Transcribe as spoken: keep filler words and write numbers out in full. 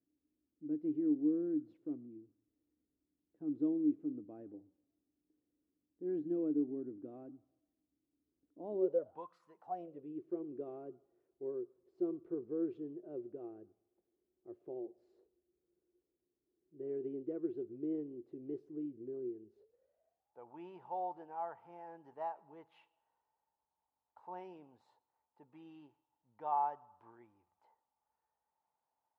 But to hear words from you comes only from the Bible. There is no other word of God. All other books that claim to be from God or some perversion of God are false. They are the endeavors of men to mislead millions. But we hold in our hand that which claims to be God-breathed.